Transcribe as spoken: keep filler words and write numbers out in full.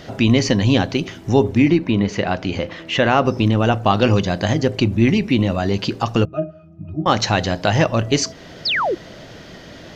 पीने से नहीं आती, वो बीड़ी पीने से आती है। शराब पीने वाला पागल हो जाता है, जबकि बीड़ी पीने वाले की अक्ल पर धुआं छा जाता है और इस